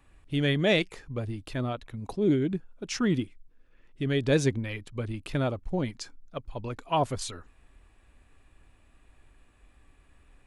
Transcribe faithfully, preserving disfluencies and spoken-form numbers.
He may make, but he cannot conclude, a treaty. He may designate, but he cannot appoint, a public officer.